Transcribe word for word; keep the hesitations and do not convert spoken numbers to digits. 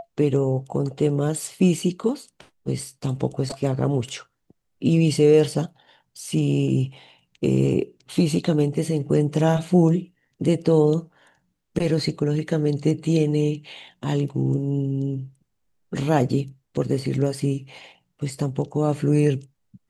pero con temas físicos, pues tampoco es que haga mucho. Y viceversa, si eh, físicamente se encuentra full de todo, pero psicológicamente tiene algún raye, por decirlo así, pues tampoco va a fluir